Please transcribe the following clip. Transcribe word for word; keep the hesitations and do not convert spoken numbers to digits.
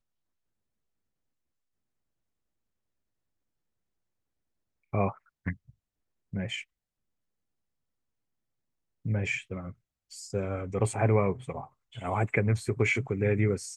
اه. ماشي. ماشي تمام. بس آه، دراسة حلوة أوي بصراحة، يعني واحد كان نفسه يخش الكلية دي بس